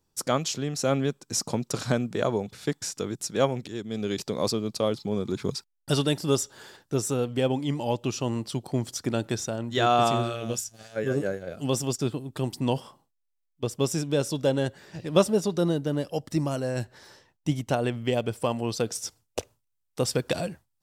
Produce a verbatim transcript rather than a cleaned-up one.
was ganz schlimm sein wird, es kommt rein Werbung, fix, da wird es Werbung geben in die Richtung, außer du zahlst monatlich was. Also denkst du, dass, dass äh, Werbung im Auto schon Zukunftsgedanke sein wird? Ja, was, ja, ja, ja, ja. Und was, was du kommst noch? Was, was wäre so deine, was wäre so deine, deine optimale digitale Werbeform, wo du sagst, das wäre geil?